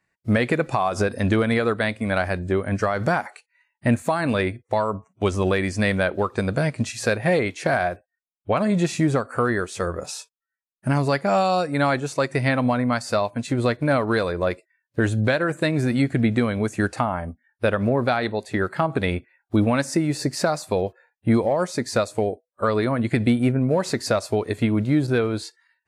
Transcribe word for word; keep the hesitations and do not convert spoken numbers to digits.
make a deposit, and do any other banking that I had to do, and drive back. And finally, Barb was the lady's name that worked in the bank, and she said, "Hey, Chad, why don't you just use our courier service?" And I was like, oh, you know, I just like to handle money myself. And she was like, no, really, like, there's better things that you could be doing with your time that are more valuable to your company. We want to see you successful. You are successful early on. You could be even more successful if you would use those